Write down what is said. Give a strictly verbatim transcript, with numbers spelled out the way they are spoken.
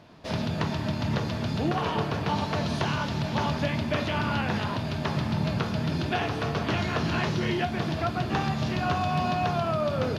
Best young and angry, you miss a combination!